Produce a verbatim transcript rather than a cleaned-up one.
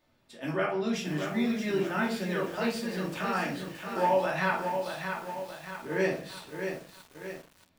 And revolution is really, really nice, and there are places and times where all that happens. There is, there is, there is.